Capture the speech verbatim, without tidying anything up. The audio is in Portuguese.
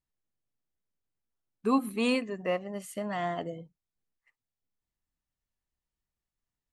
Duvido, deve não ser nada.